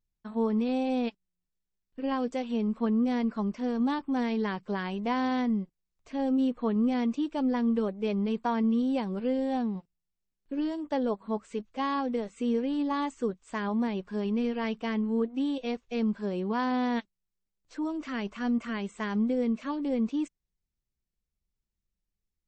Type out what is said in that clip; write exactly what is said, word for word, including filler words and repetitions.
โฮเน่เราจะเห็นผลงานของเธอมากมายหลากหลายด้านเธอมีผลงานที่กำลังโดดเด่นในตอนนี้อย่างเรื่องเรื่องตลกหกสิบเก้า The Series ล่าสุดสาวใหม่เผยในรายการ Woody เอฟ เอ็ม เผยว่าช่วงถ่ายทำถ่ายสามเดือนเข้าเดือนที่